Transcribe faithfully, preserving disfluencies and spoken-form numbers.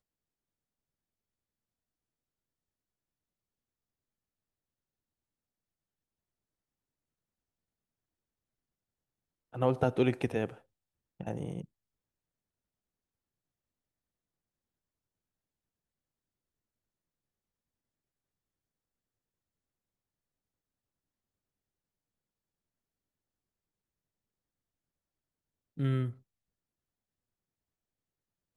انا قلت هتقول الكتابة يعني. امم